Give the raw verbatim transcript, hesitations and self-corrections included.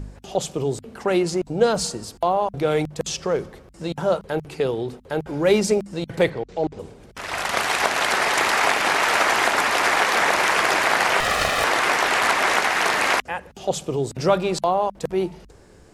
Hospitals are crazy. Nurses are going to stroke the hurt and killed and raising the pickle on them. At hospitals, druggies are to be